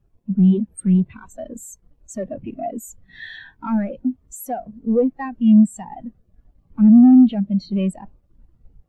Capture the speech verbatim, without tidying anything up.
three free passes. So dope, you guys. All right. So with that being said, I'm going to jump into today's episode.